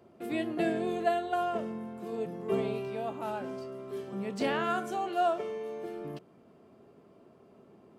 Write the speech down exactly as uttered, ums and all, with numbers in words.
If you knew that love could break your heart when you're down so low.